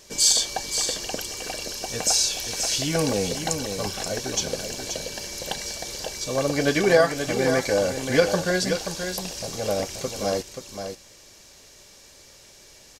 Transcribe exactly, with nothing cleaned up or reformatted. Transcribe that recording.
It's, it's, it's fuming from hydrogen. So what I'm gonna do there, I'm gonna, do I'm gonna make a real comparison. I'm gonna put my put my